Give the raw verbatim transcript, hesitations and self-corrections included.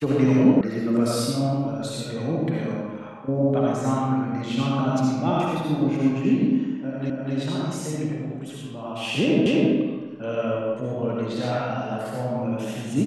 sur des routes, des innovations euh, sur des routes, euh, où par exemple les gens quand ils marchent, parce qu'aujourd'hui euh, les, les gens essaient de beaucoup plus marcher euh, pour euh, déjà la forme physique.